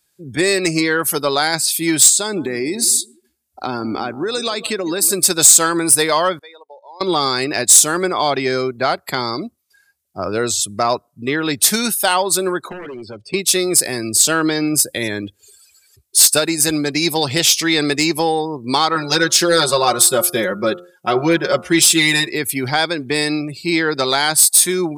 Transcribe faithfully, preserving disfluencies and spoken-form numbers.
been here for the last few Sundays, um, I'd really like you to listen to the sermons. They are available online at sermon audio dot com. Uh, there's about nearly two thousand recordings of teachings and sermons and studies in medieval history and medieval modern literature. There's a lot of stuff there, but I would appreciate it if you haven't been here the last two